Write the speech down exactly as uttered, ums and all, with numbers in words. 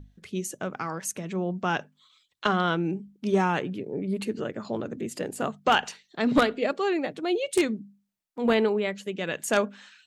piece of our schedule. But um, yeah, YouTube's like a whole nother beast in itself. But I might be uploading that to my YouTube when we actually get it. So